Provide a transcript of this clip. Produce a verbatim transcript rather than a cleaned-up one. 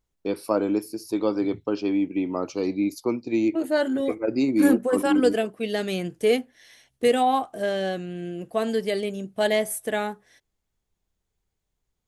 e fare le stesse cose che facevi prima, cioè i riscontri Puoi farlo, negativi puoi non farlo li... tranquillamente, però ehm, quando ti alleni in palestra